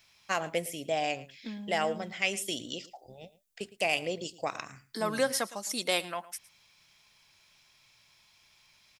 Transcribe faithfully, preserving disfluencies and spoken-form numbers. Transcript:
ค่ะมันเป็นสีแดง อืแล้วมันมให้สีของพริกแกงได้ดีกว่า เราอืเลือกม เฉพาะสีแดงเนาะ